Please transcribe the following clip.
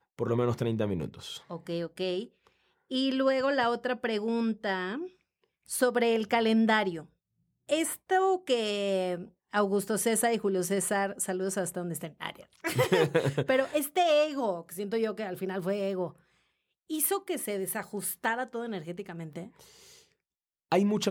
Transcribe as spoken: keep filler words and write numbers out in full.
por lo menos treinta minutos. Ok, ok. Y luego la otra pregunta sobre el calendario. Esto que Augusto César y Julio César, saludos hasta donde estén, área. Pero este ego, que siento yo que al final fue ego, ¿hizo que se desajustara todo energéticamente? Hay mucha